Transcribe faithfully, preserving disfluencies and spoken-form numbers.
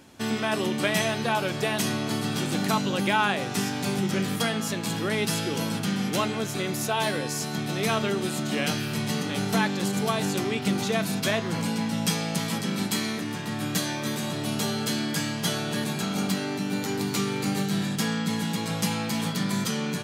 Metal band out of Dent. There's a couple of guys who've been friends since grade school. One was named Cyrus and the other was Jeff. They practiced twice a week in Jeff's bedroom.